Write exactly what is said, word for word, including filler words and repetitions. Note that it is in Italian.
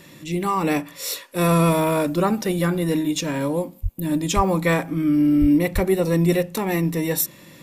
Ginale, eh, durante gli anni del liceo, eh, diciamo che mm, mi è capitato indirettamente di essere